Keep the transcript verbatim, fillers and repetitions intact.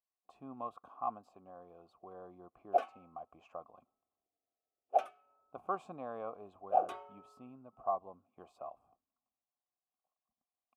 two most common scenarios where your peer's team might be struggling. The first scenario is where you've seen the problem yourself.